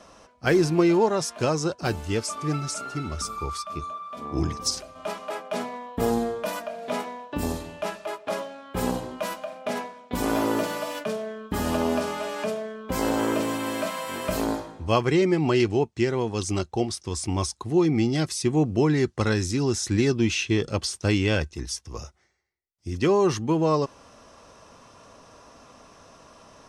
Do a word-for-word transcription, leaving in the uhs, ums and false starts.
а из моего рассказа о девственности московских улиц. Во время моего первого знакомства с Москвой меня всего более поразило следующее обстоятельство. Идешь, бывало,